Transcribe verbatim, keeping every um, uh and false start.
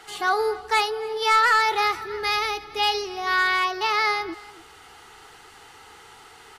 شوقا يا رحمة العالمين.